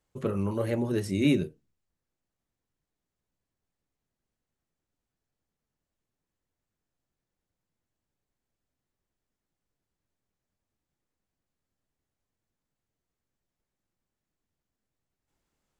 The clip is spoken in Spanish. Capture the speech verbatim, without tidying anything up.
pero no nos hemos decidido.